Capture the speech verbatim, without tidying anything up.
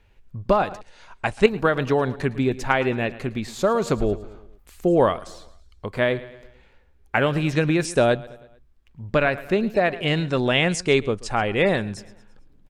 But I think Brevin Jordan could be a tight end that could be serviceable for us, okay? I don't think he's going to be a stud, but I think that in the landscape of tight ends,